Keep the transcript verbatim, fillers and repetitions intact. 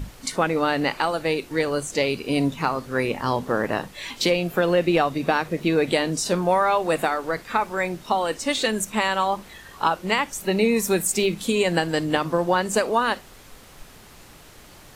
twenty-one, Elevate Real Estate in Calgary, Alberta. Jane, for Libby, I'll be back with you again tomorrow with our Recovering Politicians panel. Up next, the news with Steve Key, and then the number ones at one.